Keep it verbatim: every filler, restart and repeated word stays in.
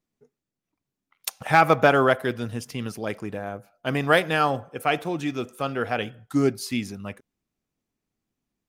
have a better record than his team is likely to have. I mean, right now, if I told you the Thunder had a good season, like